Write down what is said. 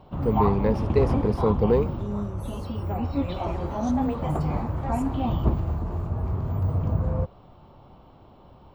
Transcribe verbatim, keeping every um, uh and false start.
Também, né? Você tem essa impressão também? Isso. Eu também tenho.